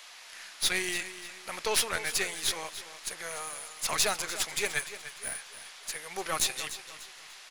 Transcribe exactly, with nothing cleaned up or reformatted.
所以，那么多数人呢建议说，这个朝向这个重建的，呃，这个目标前进。